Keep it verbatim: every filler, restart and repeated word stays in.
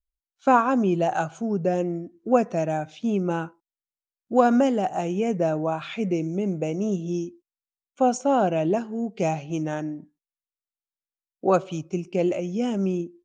فعمل أفودا وترافيما، وملأ يد واحد من بنيه فصار له كاهنا. وفي تلك الأيام